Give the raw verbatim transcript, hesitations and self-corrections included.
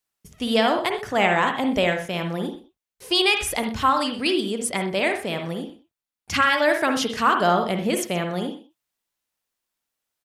Theo and Clara and their family, Phoenix and Polly Reeves and their family, Tyler from Chicago and his family,